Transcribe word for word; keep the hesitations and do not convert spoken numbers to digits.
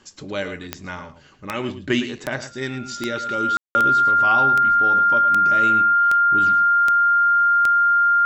to where it is now. When I was beta testing C S G O servers for Valve before the fucking game was